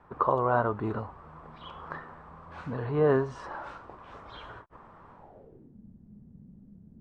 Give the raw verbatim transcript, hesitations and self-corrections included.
The Colorado beetle. There he is.